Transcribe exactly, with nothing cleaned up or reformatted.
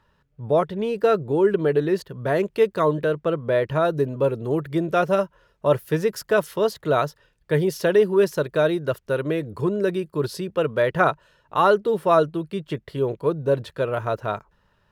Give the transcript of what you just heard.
Botany का gold medallist bank के counter पर बैठा दिन-भर नोट गिनता था, और फ़िज़िक्स का फ़र्स्ट क्लास, कहीं सड़े हुए सरकारी दफ़्तर में घुन लगी कुर्सी पर बैठा, आलतू-फ़ालतू की चिट्ठियों को दर्ज कर रहा था.